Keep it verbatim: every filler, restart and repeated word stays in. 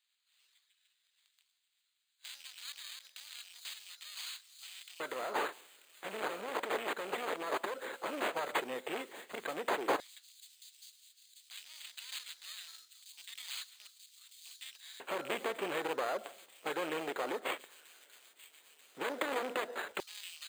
Madras, and he removed his confused master. Unfortunately, he commits suicide. Her B Tech in Hyderabad, I don't name the college, went to M Tech